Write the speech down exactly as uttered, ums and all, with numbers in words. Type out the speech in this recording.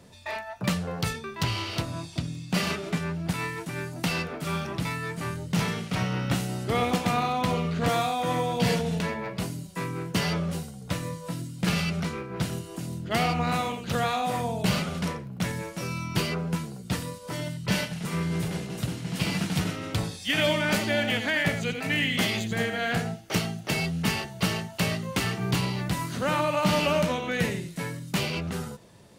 Knees, baby, crawl all over me.